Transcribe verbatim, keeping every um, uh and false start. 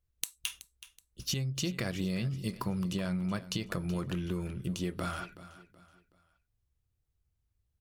Ceng tye ka ryeny i kom dyang ma tye ka mwodo lum i dye bar.